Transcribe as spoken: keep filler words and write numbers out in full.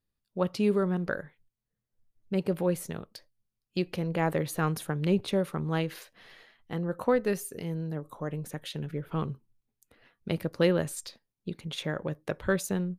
What do you remember? Make a voice note. You can gather sounds from nature, from life, and record this in the recording section of your phone. Make a playlist. You can share it with the person